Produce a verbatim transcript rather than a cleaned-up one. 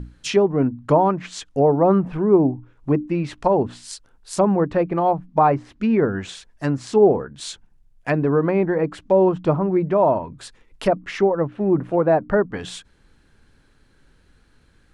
children gone or run through with these posts. Some were taken off by spears and swords, and the remainder exposed to hungry dogs, kept short of food for that purpose.